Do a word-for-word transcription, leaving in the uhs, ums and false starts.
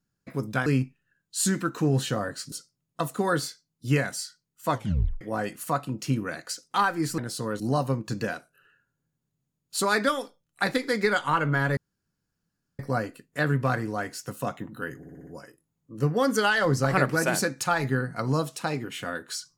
with Daily super cool sharks. Of course, yes, fucking white, fucking T-Rex. Obviously, dinosaurs love them to death. So I don't, I think they get an automatic, like, everybody likes the fucking great white. The ones that I always like, one hundred percent. I'm glad you said tiger. I love tiger sharks.